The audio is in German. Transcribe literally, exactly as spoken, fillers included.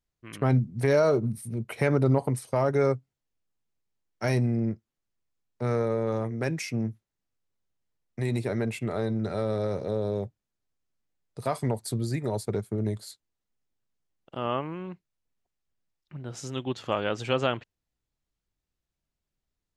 Ich Hm. meine, wer käme denn noch in Frage, ein äh, Menschen, nee, nicht ein Menschen, ein äh, äh, Drachen noch zu besiegen, außer der Phönix? Ähm, Das ist eine gute Frage. Also ich würde sagen,